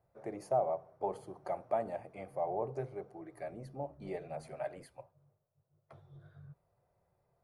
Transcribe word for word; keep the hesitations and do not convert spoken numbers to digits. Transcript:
caracterizaba por sus campañas en favor del republicanismo y el nacionalismo.